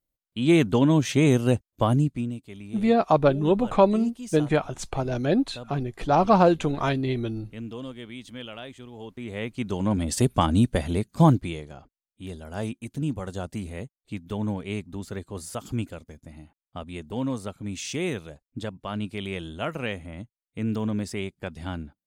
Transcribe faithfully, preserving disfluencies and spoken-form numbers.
ये दोनों शेर पानी पीने के लिए wir aber nur bekommen, wenn wir als Parlament eine klare Haltung einnehmen. इन दोनों के बीच में लड़ाई शुरू होती है कि दोनों में से पानी पहले कौन पिएगा। ये लड़ाई इतनी बढ़ जाती है कि दोनों एक दूसरे को जख्मी कर देते हैं। अब ये दोनों जख्मी शेर जब पानी के लिए लड़ रहे हैं, इन दोनों में से एक का ध्यान